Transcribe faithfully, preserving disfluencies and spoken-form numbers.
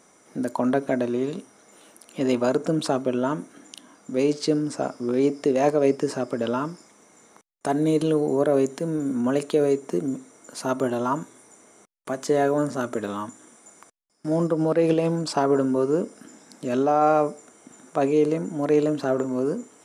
இந்த கொண்டக்கடலையில் இதை வறுத்தும் சாப்பிடலாம், வேவிச்சும் சா வைத்து வேக வைத்து சாப்பிடலாம், தண்ணீரில் ஊற வைத்து முளைக்க வைத்து சாப்பிடலாம், பச்சையாகவும் சாப்பிடலாம். மூன்று முறைகளையும் சாப்பிடும்போது எல்லா வகையிலும் முறையிலும் சாப்பிடும்போது